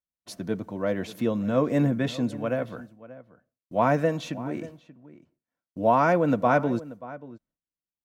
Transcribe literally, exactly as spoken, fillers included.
The biblical writers feel no inhibitions whatever. Why then should we? Why, when the Bible is